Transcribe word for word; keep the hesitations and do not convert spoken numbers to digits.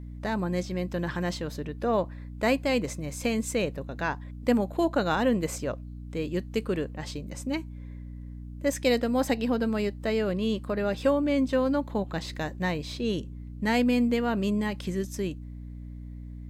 たマネジメントの話をすると、大体ですね、先生とかが、でも効果があるんですよって言ってくるらしいんですね。ですけれども、先ほども言ったように、これは表面上の効果しかないし、内面ではみんな傷ついて、